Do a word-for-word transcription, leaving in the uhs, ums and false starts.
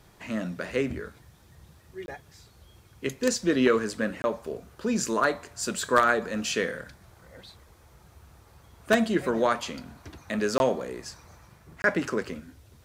hand behavior. Relax. If this video has been helpful, please like, subscribe, and share. Thank you for watching, and as always, happy clicking.